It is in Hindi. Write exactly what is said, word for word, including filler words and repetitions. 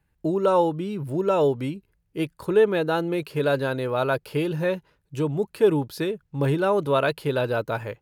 ऊलाओबी वूलाओबी एक खुले मैदान में खेला जाने वाला खेल है जो मुख्य रूप से महिलाओं द्वारा खेला जाता है।